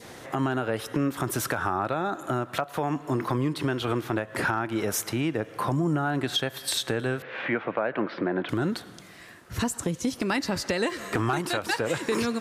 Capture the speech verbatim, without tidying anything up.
An meiner Rechten Franziska Harder, äh, Plattform- und Community-Managerin von der K G S T, der Kommunalen Geschäftsstelle für Verwaltungsmanagement. Fast richtig, Gemeinschaftsstelle. Gemeinschaftsstelle.